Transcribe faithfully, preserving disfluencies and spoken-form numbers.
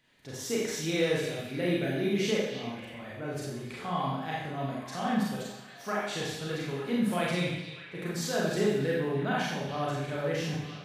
After six years of Labour leadership, marked by a relatively calm economic times but fractious political infighting, the Conservative Liberal National Party coalition